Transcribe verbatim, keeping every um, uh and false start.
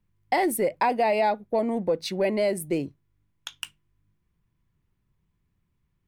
Eze agaghị akwụkwọ n'ụbọchị Wenesde.